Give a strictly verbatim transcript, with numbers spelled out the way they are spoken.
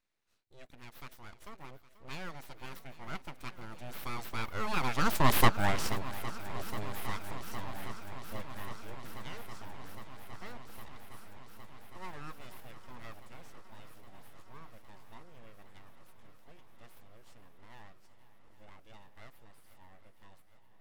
You can have sexual children. Now this advanced reproductive technology says that, oh yeah, there's also a separation.